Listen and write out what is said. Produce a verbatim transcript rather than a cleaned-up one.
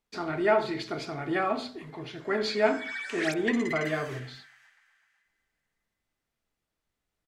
salarials i extrasalarials, en conseqüència, quedarien invariables.